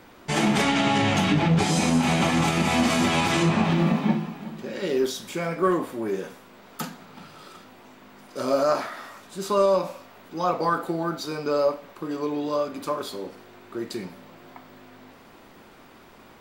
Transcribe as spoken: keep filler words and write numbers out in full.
Okay, here's some China Grove for you. Uh, just uh, a lot of bar chords and uh, pretty little uh, guitar solo. Great tune.